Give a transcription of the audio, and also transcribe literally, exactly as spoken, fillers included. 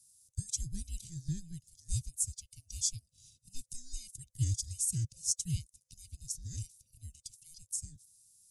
Persia wondered how long one could live in such a condition, and if the leaf would gradually sap his strength and even his life in order to feed itself.